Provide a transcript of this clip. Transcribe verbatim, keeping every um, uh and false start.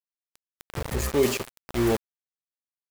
устойчив к его